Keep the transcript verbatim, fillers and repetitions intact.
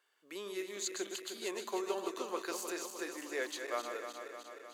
bin yedi yüz kırk iki yeni kovid on dokuz vakası tespit edildiği açıklandı.